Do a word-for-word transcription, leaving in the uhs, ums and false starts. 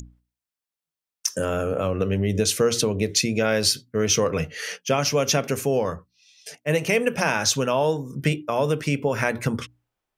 Uh, oh, let me read this first, so we'll get to you guys very shortly. Joshua chapter four. And it came to pass when all, all the people had completed